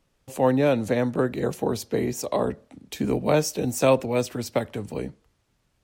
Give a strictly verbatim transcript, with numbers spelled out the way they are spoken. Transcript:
California and Vandenberg Air Force Base are to the west and southwest respectively.